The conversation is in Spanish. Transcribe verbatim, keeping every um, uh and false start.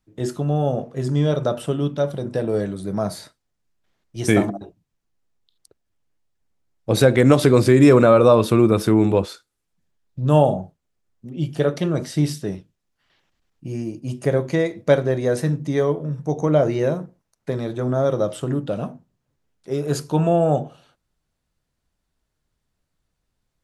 Es como, es mi verdad absoluta frente a lo de los demás. Y está Sí. mal. O sea que no se conseguiría una verdad absoluta según vos. No, y creo que no existe. Y, y creo que perdería sentido un poco la vida tener ya una verdad absoluta, ¿no? E- Es como